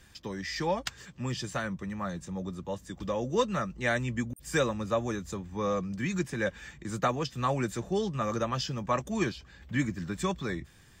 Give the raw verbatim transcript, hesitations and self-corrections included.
Что еще? Мыши, сами понимаете, могут заползти куда угодно, и они бегут в целом и заводятся в двигателе из-за того, что на улице холодно, а когда машину паркуешь, двигатель-то теплый,